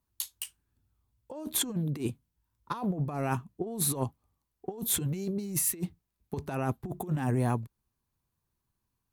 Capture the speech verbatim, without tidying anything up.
Otu nde amụbara ụzọ otu n'ime ise pụtara puku narị abụọ.